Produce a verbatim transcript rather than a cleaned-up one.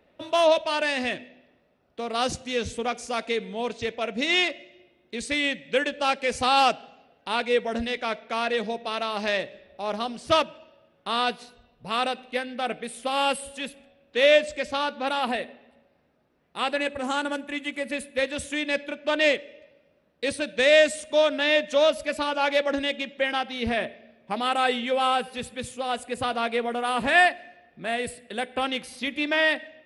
संभव हो पा रहे हैं, तो राष्ट्रीय सुरक्षा के मोर्चे पर भी इसी दृढ़ता के साथ आगे बढ़ने का कार्य हो पा रहा है। और हम सब आज भारत के अंदर विश्वास जिस तेज के साथ भरा है, आदरणीय प्रधानमंत्री जी के जिस तेजस्वी नेतृत्व ने इस देश को नए जोश के साथ आगे बढ़ने की प्रेरणा दी है, हमारा युवा जिस विश्वास के साथ आगे बढ़ रहा है, मैं इस इलेक्ट्रॉनिक सिटी में